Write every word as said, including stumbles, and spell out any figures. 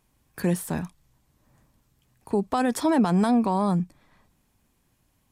그랬어요. 그 오빠를 처음에 만난 건